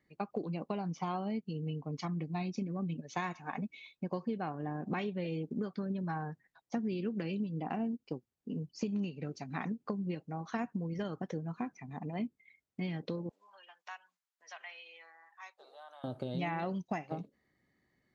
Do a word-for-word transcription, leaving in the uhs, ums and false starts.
Thì các cụ nhỡ có làm sao ấy thì mình còn chăm được ngay, chứ nếu mà mình ở xa chẳng hạn ấy, thì có khi bảo là bay về cũng được thôi, nhưng mà chắc gì lúc đấy mình đã, kiểu, ừm, xin nghỉ rồi chẳng hạn, công việc nó khác, múi giờ các thứ nó khác chẳng hạn đấy. Nên là tôi cũng hơi lăn tăn. Dạo này, ờ, hai cụ Thực ra là cái nhà ông khỏe cái không?